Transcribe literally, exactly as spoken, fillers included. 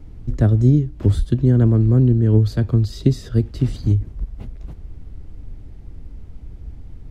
Tardy pour soutenir l'amendement numéro cinquante-six rectifié.